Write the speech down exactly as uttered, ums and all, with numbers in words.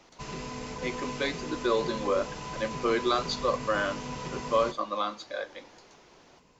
He completed the building work and employed Lancelot Brown to advise on the landscaping.